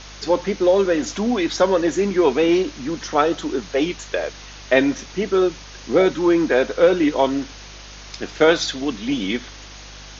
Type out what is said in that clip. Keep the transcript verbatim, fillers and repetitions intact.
what people always do. If someone is in your way, you try to evade that. And people were doing that early on. The first who would leave